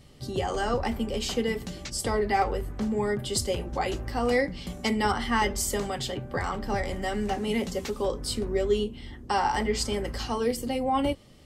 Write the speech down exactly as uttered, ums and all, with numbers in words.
yellow. I think I should have started out with more of just a white color and not had so much like brown color in them. That made it difficult to really uh, understand the colors that I wanted.